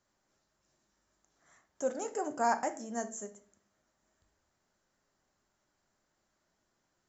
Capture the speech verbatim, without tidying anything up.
турнир мк одиннадцать